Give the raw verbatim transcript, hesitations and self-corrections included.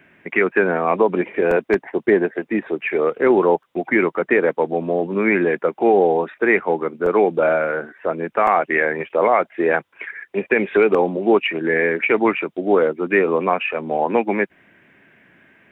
nekje ocenjena na dobrih petsto petdeset tisoč evrov, v okviru katere pa bomo obnovili tako streho, garderobe, sanitarije, inštalacije in s tem seveda omogočili še boljše pogoje za delo našemu nogometu.